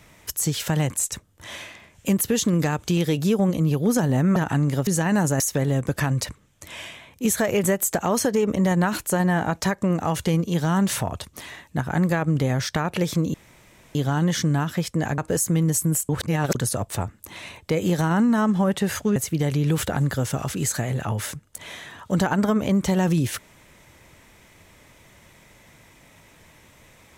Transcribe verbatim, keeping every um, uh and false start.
sich verletzt. Inzwischen gab die Regierung in Jerusalem den Angriff seinerseits Welle bekannt. Israel setzte außerdem in der Nacht seine Attacken auf den Iran fort. Nach Angaben der staatlichen iranischen Nachrichten gab es mindestens Todesopfer. Der Iran nahm heute früh jetzt wieder die Luftangriffe auf Israel auf. Unter anderem in Tel Aviv.